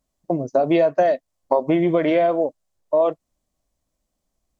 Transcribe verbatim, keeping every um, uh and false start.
तो मजा भी आता है, हॉबी भी बढ़िया है वो। और